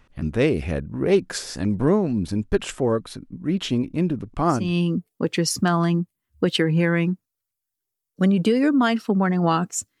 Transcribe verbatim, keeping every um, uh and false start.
And they had rakes and brooms and pitchforks reaching into the pond. Seeing what you're smelling, what you're hearing. When you do your mindful morning walks,